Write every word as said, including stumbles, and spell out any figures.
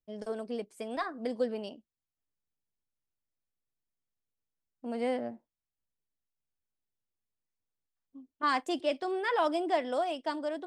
इन दोनों की लिपसिंग ना बिल्कुल भी नहीं। मुझे हाँ ठीक है, तुम ना लॉग इन कर लो, एक काम करो तुम